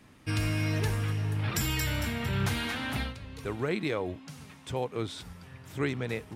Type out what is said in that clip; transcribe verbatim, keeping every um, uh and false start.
The radio taught us three-minute